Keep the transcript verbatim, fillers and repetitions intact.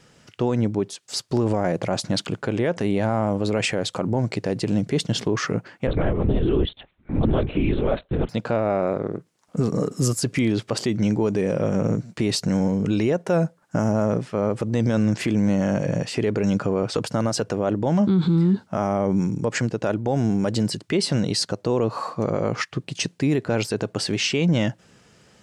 кто-нибудь всплывает раз в несколько лет, и я возвращаюсь к альбому, какие-то отдельные песни слушаю. Я знаю его наизусть. Многие из вас наверняка зацепили в последние годы песню «Лето» в одноименном фильме Серебренникова. Собственно, она с этого альбома. Угу. В общем-то, это альбом одиннадцать песен, из которых штуки четыре, кажется, это посвящение.